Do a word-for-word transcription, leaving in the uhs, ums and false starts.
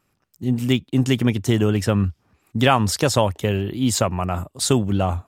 inte, li- inte lika mycket tid att liksom granska saker i sömmarna, sola